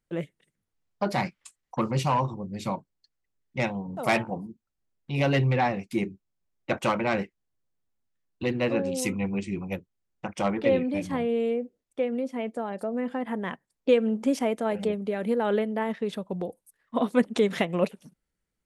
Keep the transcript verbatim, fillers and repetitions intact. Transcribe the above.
เลยเข้าใจคนไม่ชอบก็คือคนไม่ชอบอย่างแต่ว่าแฟนผมนี่ก็เล่นไม่ได้เลยเกมจับจอยไม่ได้เลยเล่นได้อืแต่ซิมในมมือถือเหมือนกันจับจอยไม่เกเป็นมที่ใช้เลยแฟนผมเกมที่ใช้จอยก็ไม่ค่อยถนัดเกมที่ใช้จอยเกมเออเดียวที่เราเล่นได้คือโชโกโบเพราะมันเกมแข่งรถ